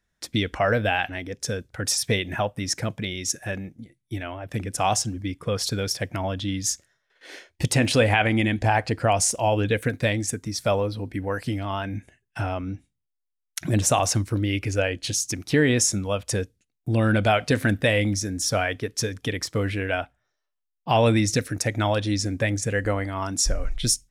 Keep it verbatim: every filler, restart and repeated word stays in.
to be a part of that, and I get to participate and help these companies. And, you know, I think it's awesome to be close to those technologies, potentially having an impact across all the different things that these fellows will be working on. Um, and it's awesome for me because I just am curious and love to learn about different things. And so I get to get exposure to all of these different technologies and things that are going on. So just